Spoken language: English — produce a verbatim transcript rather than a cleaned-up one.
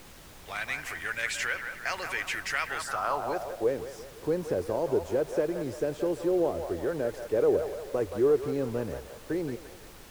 Planning for your next trip? Elevate your travel style with Quince. Quince has all the jet-setting essentials you'll want for your next getaway, like European linen, premium...